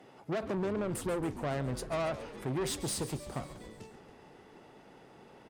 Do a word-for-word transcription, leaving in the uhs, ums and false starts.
what the minimum flow requirements are for your specific pump.